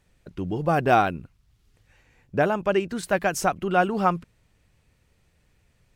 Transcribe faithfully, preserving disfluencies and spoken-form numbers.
tubuh badan. Dalam pada itu, setakat Sabtu lalu, hampir